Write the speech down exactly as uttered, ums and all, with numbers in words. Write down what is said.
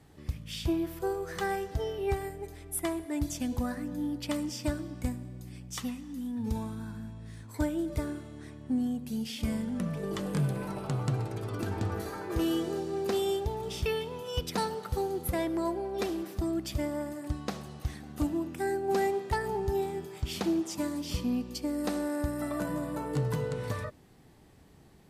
是否还依然在门前挂一盏香灯，牵引我回到你的身边？明明是一场空，在梦里浮沉，不敢问当年是假是真。